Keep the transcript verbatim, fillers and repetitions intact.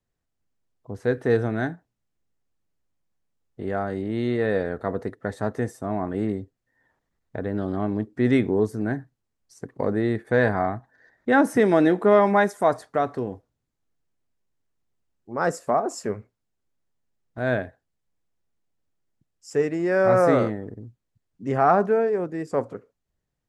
Com certeza, né? E aí, é, acaba ter que prestar atenção ali, querendo ou não, é muito perigoso, né? Você pode ferrar. E assim, mano, e o que é o mais fácil pra tu? Mais fácil É, seria assim, de hardware ou de software?